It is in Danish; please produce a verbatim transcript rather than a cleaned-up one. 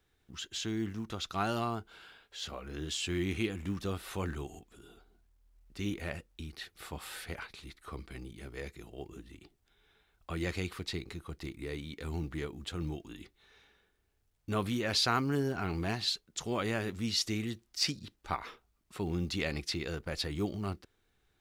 søge Luther skræddere, således søge her Luther forlovet. Det er et forfærdeligt kompagni at være gerådet i, og jeg kan ikke fortænke Cordelia i, at hun bliver utålmodig. Når vi er samlet en masse, tror jeg, vi stille ti par, foruden de annekterede bataljoner,